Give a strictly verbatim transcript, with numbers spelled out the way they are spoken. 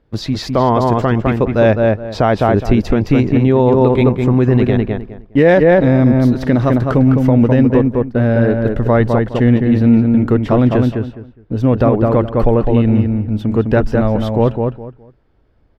Obviously stars to try and beef up their sides for the T twenty, and you're looking from within again. Yeah, um, it's going to have to come from within, but uh, it provides opportunities and, and good challenges. There's no doubt we've got quality and, and some good depth in our squad.